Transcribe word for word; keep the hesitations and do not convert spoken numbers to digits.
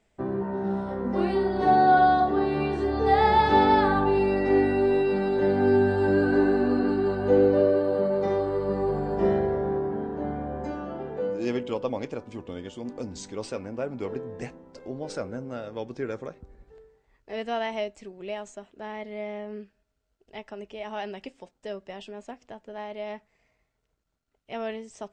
Jeg vil tro at det er mange tretten-fjorten-åringer som ønsker å sende inn der, men du har blitt bedt om å sende inn. Hva betyr det for deg? Jeg vet hva, det er helt utrolig, altså. Det er, jeg kan ikke, jeg har enda ikke fått det oppi her, som jeg har sagt, at det er, jeg var satt